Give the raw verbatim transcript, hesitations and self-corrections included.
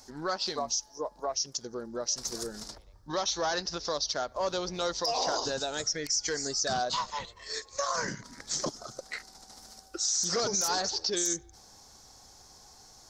Rush him. Rush, rush into the room, rush into the room. Rush right into the frost trap. Oh, there was no frost oh. trap there. That makes me extremely sad. No! Fuck. You got a knife too.